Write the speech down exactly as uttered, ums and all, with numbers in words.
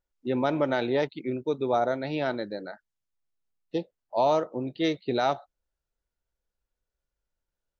ये मन बना लिया कि इनको दोबारा नहीं आने देना है, ठीक, और उनके खिलाफ